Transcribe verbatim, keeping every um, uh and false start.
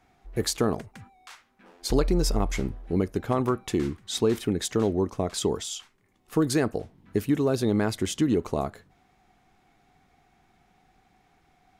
External. Selecting this option will make the Convert to slave to an external word clock source. For example, if utilizing a Master Studio clock,